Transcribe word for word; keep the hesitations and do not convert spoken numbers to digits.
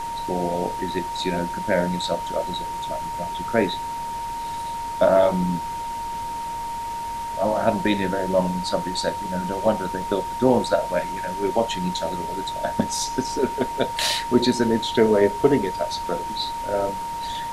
or is it, you know, comparing yourself to others all the time? It drives you crazy. Um, oh, I hadn't been here very long when somebody said, you know, no wonder they built the doors that way. You know, we're watching each other all the time. It's, it's, which is an interesting way of putting it, I suppose. Um,